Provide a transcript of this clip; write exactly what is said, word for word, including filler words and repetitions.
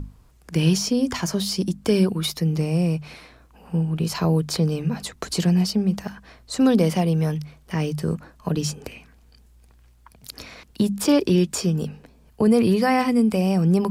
네 시, 다섯 시 이때 오시던데 우리 사오오칠님 아주 부지런하십니다. 스물네 살이면 나이도 어리신데. 이칠일칠님 오늘 일 가야 하는데 언니